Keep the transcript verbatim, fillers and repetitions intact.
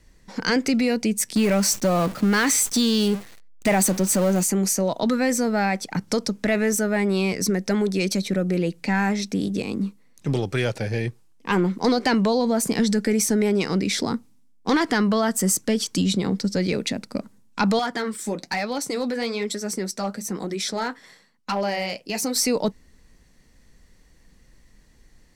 antibiotický roztok, masti, teraz sa to celé zase muselo obväzovať a toto preväzovanie sme tomu dieťaťu robili každý deň. To bolo prijaté, hej? Áno, ono tam bolo vlastne až dokedy som ja neodišla. Ona tam bola cez päť týždňov, toto dievčatko. A bola tam furt. A ja vlastne vôbec aj neviem, čo sa s ňou stalo, keď som odišla, ale ja som si ju od